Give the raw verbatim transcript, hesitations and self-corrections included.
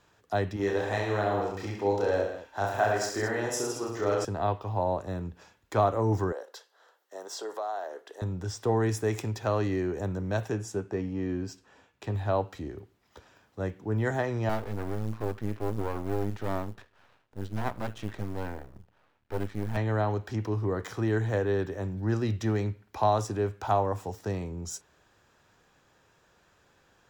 idea to hang around with people that have had experiences with drugs and alcohol and got over it and survived. And the stories they can tell you and the methods that they used can help you. Like when you're hanging out in a room full of people who are really drunk, there's not much you can learn. But if you hang around with people who are clear-headed and really doing positive, powerful things,